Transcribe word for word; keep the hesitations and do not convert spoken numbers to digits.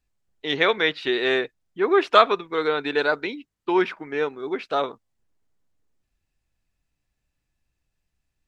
E realmente, é... e eu gostava do programa dele, era bem tosco mesmo, eu gostava.